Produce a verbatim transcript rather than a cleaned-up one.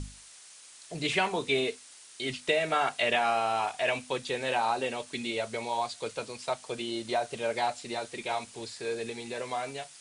Diciamo che il tema era, era un po' generale, no? Quindi abbiamo ascoltato un sacco di, di altri ragazzi di altri campus dell'Emilia Romagna